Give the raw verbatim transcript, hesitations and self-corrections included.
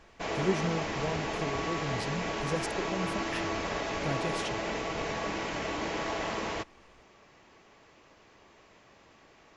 The original one-core organism possessed but one function, digestion.